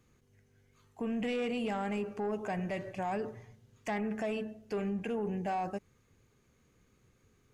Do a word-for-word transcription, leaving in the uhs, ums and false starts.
குன்றேறி யானைபோர் கண்டற்றால் தன்கைத் தொன்று உண்டாகச்